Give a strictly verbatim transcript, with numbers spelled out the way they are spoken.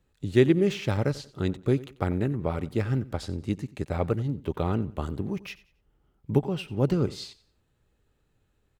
ییٚلہ مےٚ شہرس أنٛدۍ پٔکۍ پننین واریاہن پسندیدٕ کتابن ہٕنٛدۍ دکان بنٛد وٕچھ، بہٕ گوس وۄدٲسۍ۔